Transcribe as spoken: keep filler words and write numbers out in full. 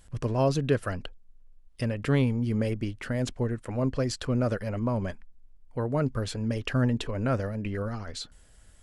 but the laws are different. In a dream, you may be transported from one place to another in a moment, or one person may turn into another under your eyes.